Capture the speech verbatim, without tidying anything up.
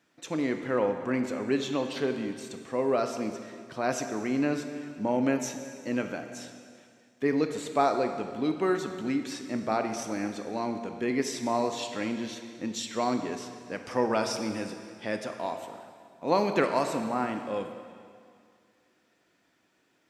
twenty Apparel brings original tributes to pro wrestling's classic arenas, moments, and events. They look to spotlight the bloopers, bleeps, and body slams along with the biggest, smallest, strangest, and strongest that pro wrestling has had to offer. Along with their awesome line of